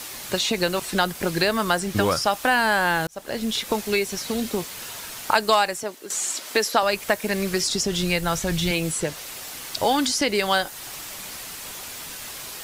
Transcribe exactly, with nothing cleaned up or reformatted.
tá chegando ao final do programa, mas então Boa. só pra, só pra gente concluir esse assunto, agora, se o pessoal aí que tá querendo investir seu dinheiro na nossa audiência, onde seriam a,